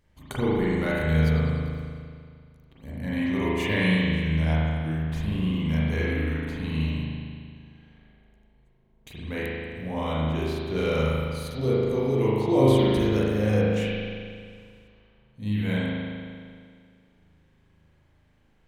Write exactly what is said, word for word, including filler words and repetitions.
coping mechanism. And any little change in that routine, that daily routine, can make one just uh, slip a little closer to the edge, even